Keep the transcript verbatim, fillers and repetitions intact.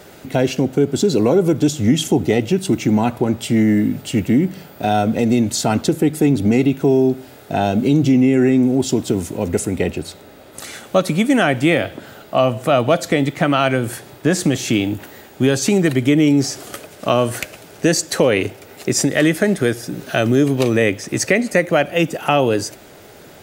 Educational purposes, a lot of it just useful gadgets which you might want to, to do, um, and then scientific things, medical, um, engineering, all sorts of, of different gadgets. Well, to give you an idea of uh, what's going to come out of this machine, we are seeing the beginnings of this toy. It's an elephant with uh, movable legs. It's going to take about eight hours